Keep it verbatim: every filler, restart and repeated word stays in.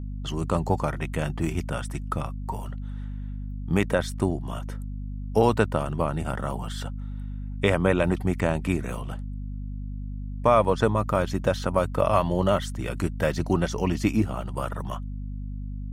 Suikan kokardi kääntyi hitaasti kaakkoon. Mitäs tuumaat? Odotetaan vaan ihan rauhassa. Eihän meillä nyt mikään kiire ole. Paavo se makaisi tässä vaikka aamuun asti ja kyttäisi, kunnes olisi ihan varma.